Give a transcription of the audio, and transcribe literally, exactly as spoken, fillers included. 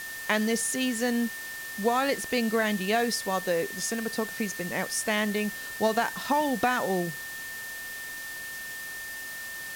And this season, while it's been grandiose, while the, the cinematography's been outstanding, while that whole battle